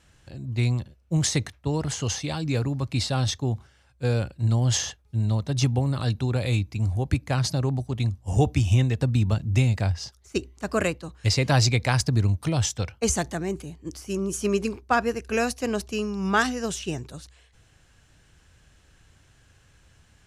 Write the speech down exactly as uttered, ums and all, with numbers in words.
de un sector social de Aruba quizás que uh, nos nota de buena altura e ting hopi casa na Aruba que ting hopi gente ta biba de casa. Sí, está correcto. Es así que casa bir un cluster. Exactamente. Si si mi ting papel de cluster nos ting más de doscientos.